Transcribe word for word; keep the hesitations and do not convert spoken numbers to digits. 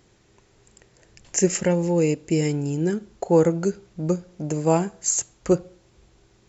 цифровое пианино корг б два сп